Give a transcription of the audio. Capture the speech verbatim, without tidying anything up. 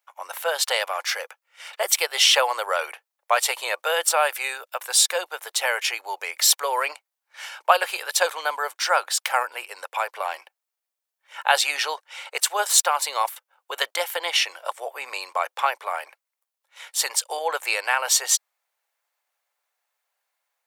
on the first day of our trip. Let's get this show on the road by taking a bird's-eye view of the scope of the territory we'll be exploring, by looking at the total number of drugs currently in the pipeline. As usual, it's worth starting off with a definition of what we mean by pipeline, since all of the analysis